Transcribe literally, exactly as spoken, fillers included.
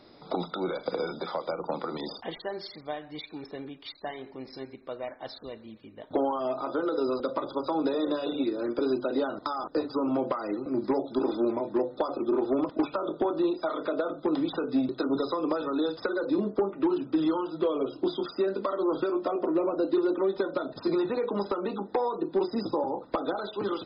cultura de faltar o compromisso. A gestão do festival diz que Moçambique está em condições de pagar a sua dívida. Com a, a venda da, da participação da N I, a empresa italiana, a ExxonMobil, no bloco do Rovuma, bloco quatro do Rovuma, o Estado pode arrecadar, do ponto de vista de tributação de mais-valia, cerca de um vírgula dois bilhões de dólares, o suficiente para resolver o tal problema da dívida que nós temos. Significa que Moçambique pode, por si só, pagar as suas